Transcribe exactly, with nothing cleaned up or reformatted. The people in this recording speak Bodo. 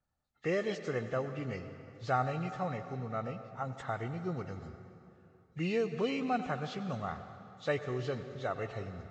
बे रेस्टुरेन्टआव दिनै जानायनि थावनायखौ नुनानै आं थारैनो गोमोदोंमोन। बियो बै मान थाखोसिम नङा जायखौ जों जाबाय थायोमोन।